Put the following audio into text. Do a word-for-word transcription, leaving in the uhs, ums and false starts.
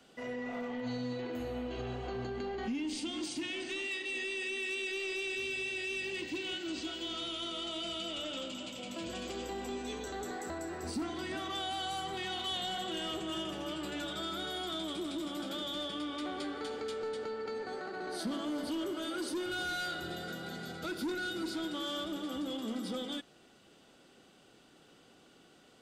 İnsan sevdiğini yitiren zaman canı yanar, yanar, yanar, yanar. Sazır mevzine ötüren zaman canı